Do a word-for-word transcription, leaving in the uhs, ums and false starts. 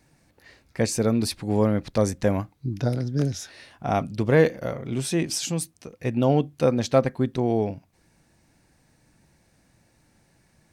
Така че се радвам да си поговорим по тази тема. Да, разбира се. А, добре, Люси, всъщност едно от нещата, които